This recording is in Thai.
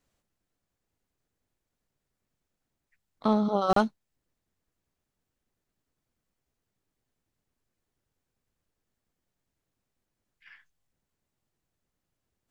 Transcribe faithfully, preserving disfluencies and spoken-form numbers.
อ๋อฮะ